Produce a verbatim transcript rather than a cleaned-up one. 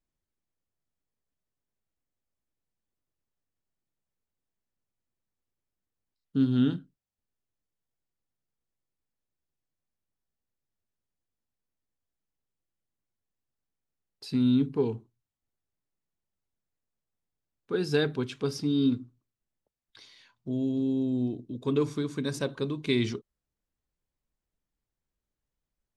Uhum. Sim, pô. Pois é, pô, tipo assim, o, o quando eu fui, eu fui nessa época do queijo.